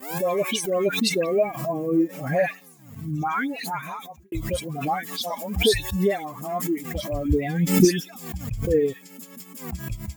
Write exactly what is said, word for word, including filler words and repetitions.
volder, volder, volder, og, og have mange aha-oplevelser undervejs, og omsætte de her aha-oplevelser og læring til øh,